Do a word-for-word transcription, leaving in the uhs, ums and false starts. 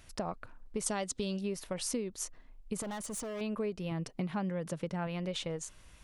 Stock, besides being used for soups, is a necessary ingredient in hundreds of Italian dishes.